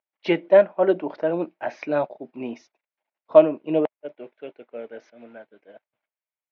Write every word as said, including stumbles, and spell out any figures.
جدا حال دخترمون اصلا خوب نیست. خانم اینو ببر دکتر تا کار دستمون نداده.